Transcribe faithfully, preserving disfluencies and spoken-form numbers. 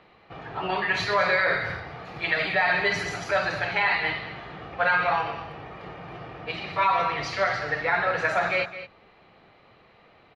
I'm going to destroy the earth. You know, you got to miss some stuff that's been happening, but I'm going, if you follow the instructions, if y'all notice, that's what I gave.